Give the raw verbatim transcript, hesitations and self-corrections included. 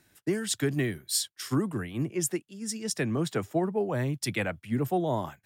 There's good news. TruGreen is the easiest and most affordable way to get a beautiful lawn.